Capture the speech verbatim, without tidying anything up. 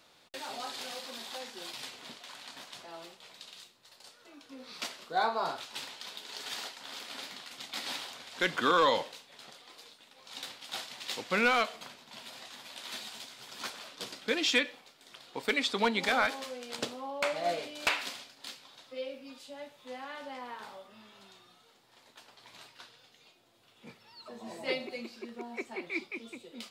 You're not watching her open the present, Callie. Thank you. Grandma. Good girl. Open it up. Finish it. Well, finish the one you got. Holy moly. Hey. Baby, check that out. It's the same thing she did last time. She kissed it.